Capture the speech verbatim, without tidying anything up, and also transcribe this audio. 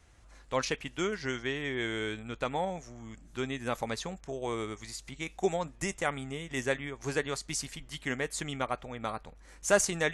Dans le chapitre deux, je vais euh, notamment vous donner des informations pour euh, vous expliquer comment déterminer les allures, vos allures spécifiques dix kilomètres, semi-marathon et marathon. Ça, c'est une allure